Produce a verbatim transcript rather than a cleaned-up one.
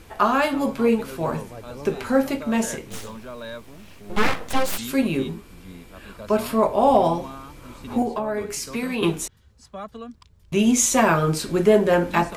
I will bring forth the perfect message, not just for you, but for all who are experiencing these sounds within them at